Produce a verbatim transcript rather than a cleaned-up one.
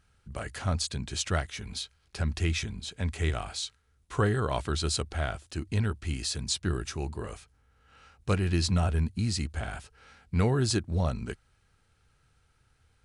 By constant distractions, temptations, and chaos, prayer offers us a path to inner peace and spiritual growth. But it is not an easy path, nor is it one that